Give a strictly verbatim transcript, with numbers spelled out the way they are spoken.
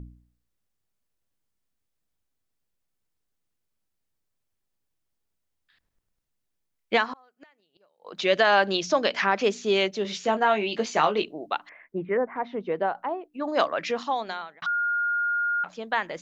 然后，那你有觉得你送给他这些，就是相当于一个小礼物吧？你觉得他是觉得，哎，拥有了之后呢，然后两天半的